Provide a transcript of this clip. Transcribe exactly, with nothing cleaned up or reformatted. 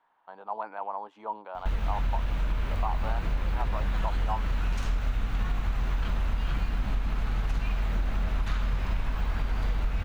And I went there when I was younger, and I didn't know what about then. That's why it got me on.